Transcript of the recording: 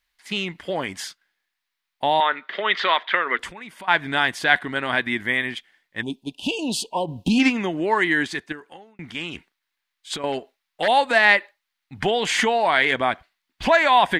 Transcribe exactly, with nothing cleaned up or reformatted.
fifteen points on points off turnover. twenty-five to nine, Sacramento had the advantage. And the, the Kings are beating the Warriors at their own game. So all that bullshoy about playoff